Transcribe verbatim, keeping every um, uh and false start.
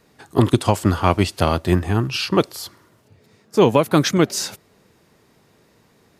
Und getroffen habe ich da den Herrn Schmütz. So, Wolfgang Schmütz.